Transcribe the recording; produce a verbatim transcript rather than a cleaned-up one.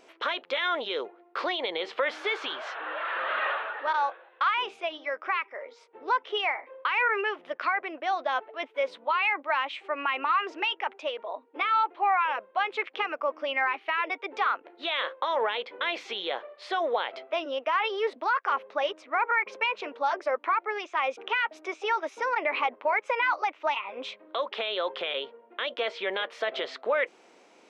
Pipe down, you. Cleaning is for sissies. Well, I say you're crackers. Look here. I removed the carbon buildup with this wire brush from my mom's makeup table. Now I'll pour on a bunch of chemical cleaner I found at the dump. Yeah, all right. I see ya. So what? Then you gotta use block-off plates, rubber expansion plugs, or properly sized caps to seal the cylinder head ports and outlet flange. Okay, okay. I guess you're not such a squirt.